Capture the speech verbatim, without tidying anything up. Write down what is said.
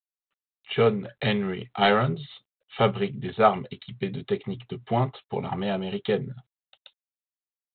John Henry Irons fabrique des armes équipées de techniques de pointe pour l'armée américaine.